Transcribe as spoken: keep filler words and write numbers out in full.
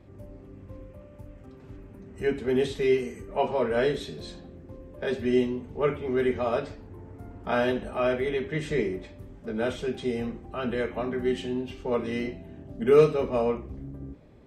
Youth Ministry of our diocese has been working very hard, and I really appreciate the national team and their contributions for the growth of our